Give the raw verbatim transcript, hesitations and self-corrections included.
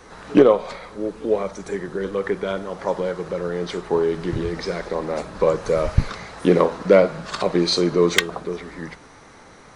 You know, we'll, we'll have to take a great look at that, and I'll probably have a better answer for you, give you exact on that. But uh, you know, that obviously those are those are huge.